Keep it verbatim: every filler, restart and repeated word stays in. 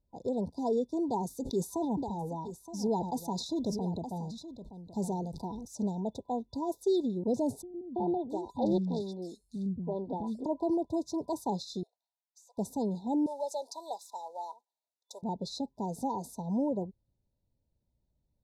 a irin kayayyakin da suke sarrafawa zuwa ƙasashe daban-daban. Kazalika suna matuƙar tasiri wajen samar da ayyukan yi wanda har gwamnatocin ƙasashe suka sanya hannu wajen tallafawa, to babu shakka za a samu